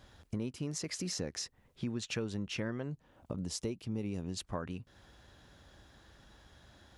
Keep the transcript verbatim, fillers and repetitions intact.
In eighteen sixty-six, he was chosen chairman of the state committee of his party.